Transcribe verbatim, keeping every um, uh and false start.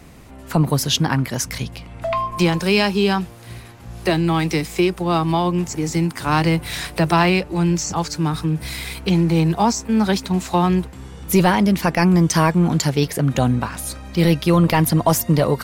vom russischen Angriffskrieg. Die Andrea hier, der neunte Februar morgens. Wir sind gerade dabei, uns aufzumachen in den Osten Richtung Front. Sie war in den vergangenen Tagen unterwegs im Donbass, die Region ganz im Osten der Ukraine.